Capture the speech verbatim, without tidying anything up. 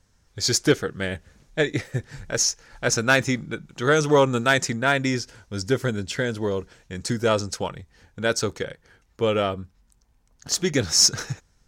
It's just different, man. That's that's a nineteen Trans World in the nineteen nineties was different than Trans World in two thousand twenty, and that's okay. But um, speaking of